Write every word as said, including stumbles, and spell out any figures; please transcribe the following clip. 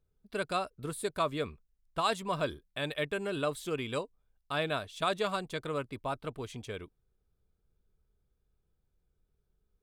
చారిత్రక దృశ్య కావ్యం తాజ్ మహల్ ఏన్ ఎటర్నల్ లవ్ స్టోరీలో ఆయన షాజహాన్ చక్రవర్తి పాత్ర పోషించారు.